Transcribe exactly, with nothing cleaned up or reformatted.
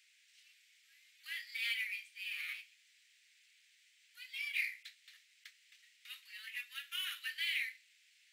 What letter is that? What letter? Oh, we only have one ball. What letter?